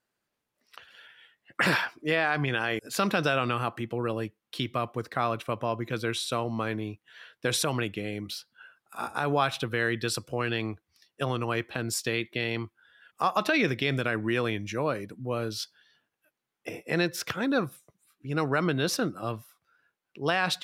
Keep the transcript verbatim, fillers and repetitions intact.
Yeah, I mean, I sometimes I don't know how people really keep up with college football because there's so many, there's so many games. I watched a very disappointing Illinois Penn State game. I'll tell you the game that I really enjoyed was, and it's kind of, you know, reminiscent of last